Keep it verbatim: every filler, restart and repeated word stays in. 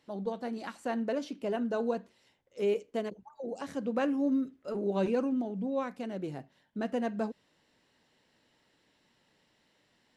موضوع تاني احسن، بلاش الكلام دوت. إيه، تنبهوا واخدوا بالهم وغيروا الموضوع كان بها، ما تنبهوا